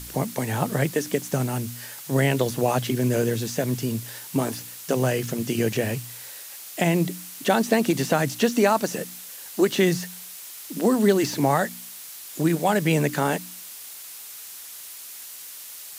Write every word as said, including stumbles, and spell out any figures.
point, point out, right? This gets done on Randall's watch, even though there's a seventeen-month delay from D O J. And John Stankey decides just the opposite, which is we're really smart. We want to be in the con.